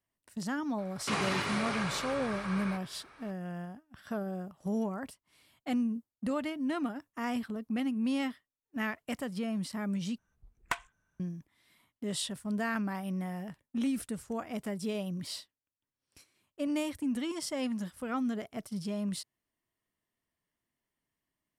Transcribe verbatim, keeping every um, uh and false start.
verzamel-C D van Northern Soul nummers uh, gehoord. En door dit nummer eigenlijk ben ik meer naar Etta James, haar muziek. Dus uh, vandaar mijn uh, liefde voor Etta James. In negentien drieënzeventig veranderde Etta James